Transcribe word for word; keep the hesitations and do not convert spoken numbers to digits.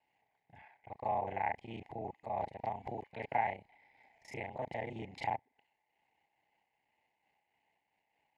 แล้วก็เวลาที่พูดก็จะต้องพูดใกล้ๆเสียงก็จะได้ยินชัด